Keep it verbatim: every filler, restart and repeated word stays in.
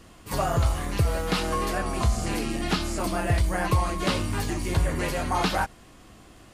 Let me see some of that Grand Marnier. You can get rid of my rap.